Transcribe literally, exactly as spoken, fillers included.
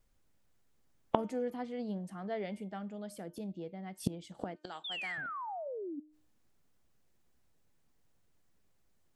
哦，就是他是隐藏在人群当中的小间谍，但他其实是坏老坏蛋了。